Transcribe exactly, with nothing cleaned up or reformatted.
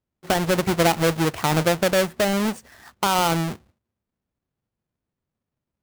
friends are the people that hold you accountable for those things. Um,